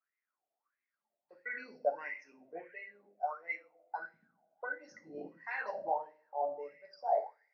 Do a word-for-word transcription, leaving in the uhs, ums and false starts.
to produce the magazine written uh, like um, previously had a point on their website.